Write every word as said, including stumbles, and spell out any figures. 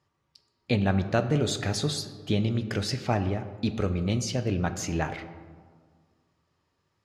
En la mitad de los casos tiene microcefalia y prominencia del maxilar.